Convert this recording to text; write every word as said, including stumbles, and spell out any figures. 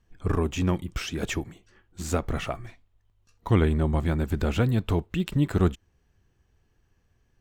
rodziną i przyjaciółmi. Zapraszamy. Kolejne omawiane wydarzenie to piknik rodzinny.